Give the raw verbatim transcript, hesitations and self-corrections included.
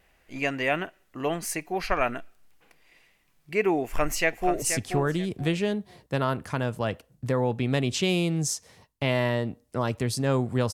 igandean Lonseko salan. Gero Frantziako security vision, then on kind of like there will be many chains and like there's no real